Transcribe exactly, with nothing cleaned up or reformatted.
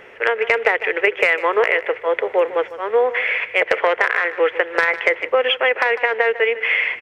میتونم بگم در جنوب کرمان و ارتفاعات هرمزگان و ارتفاعات البرز مرکزی بارش‌های پراکنده رو داریم.